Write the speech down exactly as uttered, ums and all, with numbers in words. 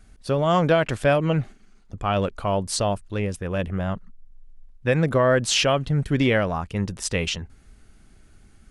"So long, Doctor Feldman," the pilot called softly as they led him out. Then the guards shoved him through the airlock into the station.